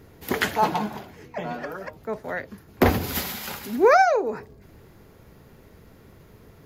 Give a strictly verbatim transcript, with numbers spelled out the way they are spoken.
Go for it. Woo!